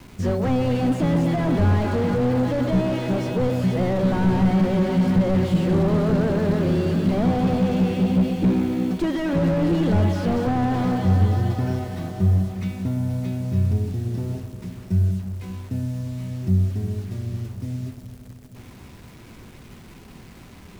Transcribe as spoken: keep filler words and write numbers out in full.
The Wayans says they'll die to rule the day, 'cause with their lives they'll surely pay to the river he loved so well.